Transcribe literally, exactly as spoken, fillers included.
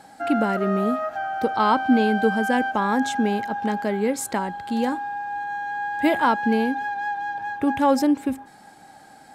के बारे में, तो आपने दो हज़ार पाँच में अपना करियर स्टार्ट किया। फिर आपने दो हज़ार